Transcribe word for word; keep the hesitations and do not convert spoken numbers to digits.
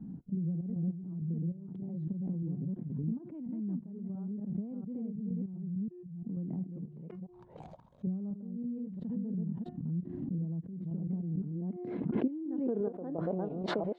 اللي جبرتنا نقعد بالبيت لأشهر طويلة وما كان عندنا طلبة غير التلفزيون والأكل. يا لطيف شو حضرنا ويا لطيف شو أكلنا كلنا صرنا طباخين.